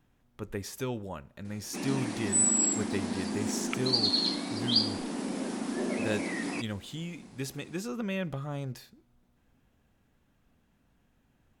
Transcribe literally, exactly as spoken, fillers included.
But they still won, and they still did what they did. They still knew that, you know, he, this man, this is the man behind